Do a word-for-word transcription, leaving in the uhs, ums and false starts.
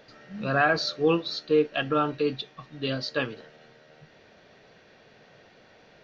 Whereas wolves take advantage of their stamina.